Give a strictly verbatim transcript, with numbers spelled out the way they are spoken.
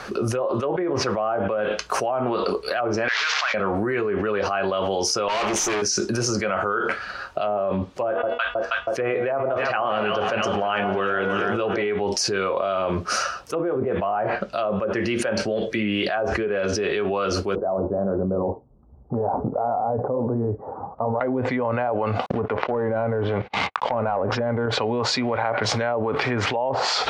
they'll they'll be able to survive. But Kwon Alexander is playing at a really really high level, so obviously this, this is going to hurt. Um, but they they have enough talent on the defensive line where they'll be able to um, they'll be able to get by. Uh, but their defense won't be as good as it, it was with Alexander in the middle. Yeah, I, I totally, I'm right with you on that one with the 49ers and Kwon Alexander. So we'll see what happens now with his loss.